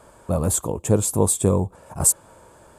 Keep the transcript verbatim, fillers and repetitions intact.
leskol čerstvosťou a